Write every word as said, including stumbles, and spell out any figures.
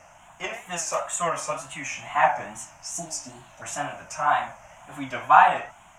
if this sort of substitution happens sixty percent of the time, if we divide it